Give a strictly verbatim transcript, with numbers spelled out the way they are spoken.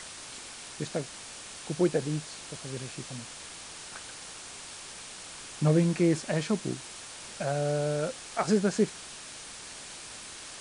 Když tak kupujte víc, to se vyřeší samo. Novinky z e-shopu. E, asi jste si